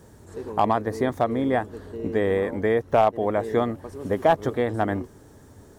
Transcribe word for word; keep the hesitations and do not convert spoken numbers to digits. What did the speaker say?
a más de cien familias de, de esta población de Cacho, que es lamentable.